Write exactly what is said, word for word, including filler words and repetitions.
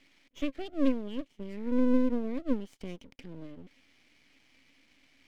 She couldn't have left there when he made her other mistake of coming.